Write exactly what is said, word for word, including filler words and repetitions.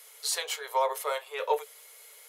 Century Vibraphone here, over...